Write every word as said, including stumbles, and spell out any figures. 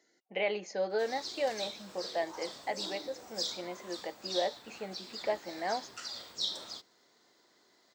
Realizó donaciones importantes a diversas fundaciones educativas y científicas en Austria.